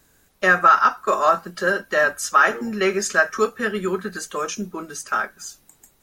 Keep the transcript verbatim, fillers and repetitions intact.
Er war Abgeordneter der zweiten Legislaturperiode des Deutschen Bundestages.